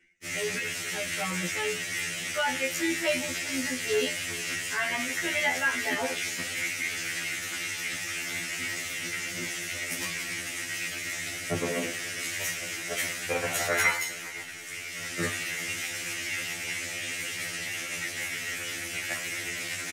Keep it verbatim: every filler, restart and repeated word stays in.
You've got your two tablespoons of ghee, and I'm just going to let that melt.